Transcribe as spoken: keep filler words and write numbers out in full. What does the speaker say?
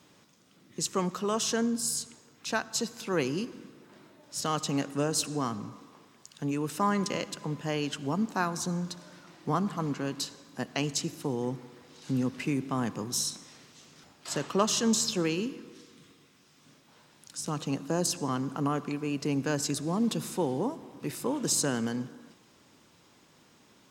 is from Colossians chapter three, starting at verse one. And you will find it on page one thousand one hundred eighty-four in your pew Bibles. So Colossians three, starting at verse one, and I'll be reading verses one to four before the sermon.